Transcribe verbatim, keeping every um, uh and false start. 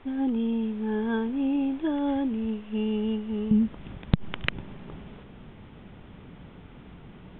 何何何